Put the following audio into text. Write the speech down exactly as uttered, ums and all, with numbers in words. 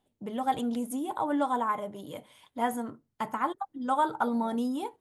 باللغة الإنجليزية أو اللغة العربية. لازم أتعلم اللغة الألمانية